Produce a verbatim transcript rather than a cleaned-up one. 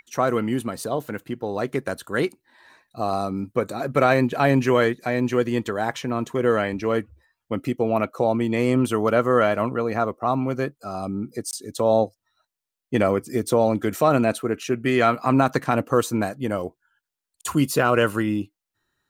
try to amuse myself. And if people like it, that's great. Um, but I, but I, I enjoy, I enjoy the interaction on Twitter. I enjoy when people want to call me names or whatever. I don't really have a problem with it. Um, it's, it's all, you know, it's, it's all in good fun, and that's what it should be. I'm, I'm not the kind of person that, you know, tweets out every,